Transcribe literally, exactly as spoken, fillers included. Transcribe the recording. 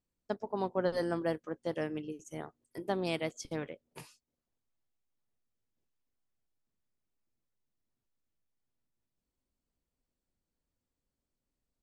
Tampoco me acuerdo del nombre del portero de mi liceo. Él también era chévere.